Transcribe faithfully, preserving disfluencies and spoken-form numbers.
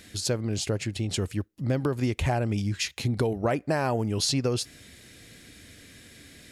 seven minute stretch routine. So if you're a member of the Academy, you can go right now and you'll see those